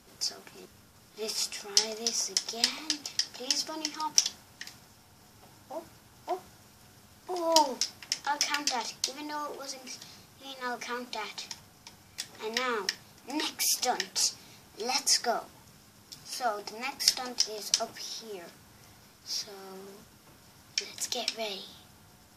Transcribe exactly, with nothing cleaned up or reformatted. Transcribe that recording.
It's okay. Let's try this again. Please, bunny hop. Oh, oh, oh. I'll count that. Even though it wasn't clean, I'll count that. And now, next stunt. Let's go. So, the next stunt is up here. So, let's get ready.